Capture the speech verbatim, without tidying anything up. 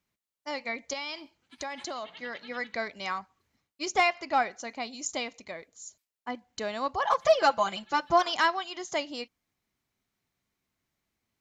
There we go. Dan, don't talk. You're you're a goat now. You stay with the goats, okay? You stay with the goats. I don't know what Bonnie. Oh, there you are, Bonnie. But Bonnie, I want you to stay here.